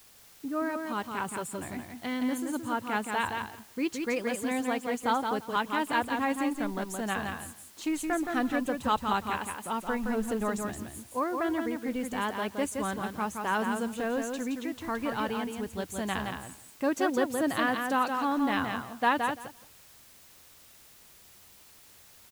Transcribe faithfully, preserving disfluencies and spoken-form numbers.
You're, You're a podcast, podcast listener, listener. And, and this, this is a podcast ad. ad. Reach, Reach great, great listeners like yourself with podcast advertising from Libsyn Ads. Choose from hundreds of top podcasts offering host endorsements, or run a reproduced ad like this one across thousands of shows to reach your target audience with Libsyn Ads. Go to libsyn ads dot com now. That's